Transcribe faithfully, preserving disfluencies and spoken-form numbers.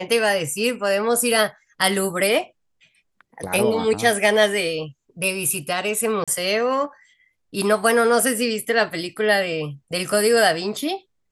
te iba a decir, podemos ir a, al Louvre. Claro, Tengo ajá. muchas ganas de, de visitar ese museo. Y no, bueno, no sé si viste la película de, del Código Da Vinci.